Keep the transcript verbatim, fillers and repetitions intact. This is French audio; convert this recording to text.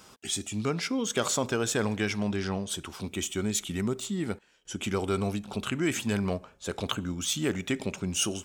Et c'est une bonne chose, car s'intéresser à l'engagement des gens, c'est au fond questionner ce qui les motive, ce qui leur donne envie de contribuer, et finalement, ça contribue aussi à lutter contre une source